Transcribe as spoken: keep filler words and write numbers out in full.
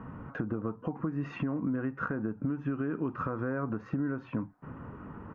de votre proposition mériterait d'être mesuré au travers de simulations.